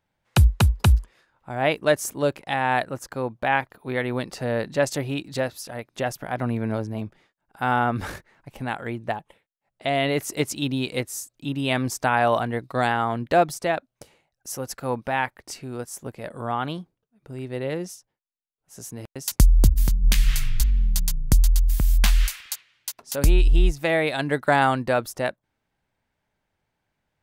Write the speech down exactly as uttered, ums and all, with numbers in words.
All right, let's look at, let's go back. We already went to Jester. He, Jasper, Jasper, I don't even know his name. Um, I cannot read that. And it's it's E D it's E D M style underground dubstep. So let's go back to, let's look at Ronnie, I believe it is. Let's listen to his. So he he's very underground dubstep.